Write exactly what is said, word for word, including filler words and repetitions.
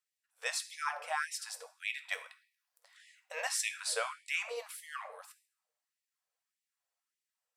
This podcast is the way to do it. In this episode, Damien Farnworth